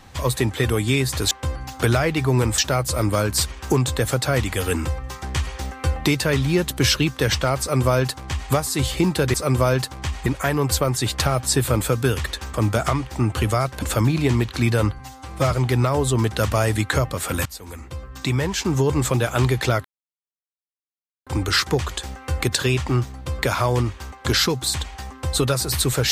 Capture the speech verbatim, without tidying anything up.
aus den Plädoyers des Beleidigungen Staatsanwalts und der Verteidigerin. Detailliert beschrieb der Staatsanwalt, was sich hinter dem Anwalt in einundzwanzig Tatziffern verbirgt. Von Beamten, Privat- und Familienmitgliedern waren genauso mit dabei wie Körperverletzungen. Die Menschen wurden von der Angeklagten bespuckt, getreten, gehauen, geschubst, sodass es zu verschiedenen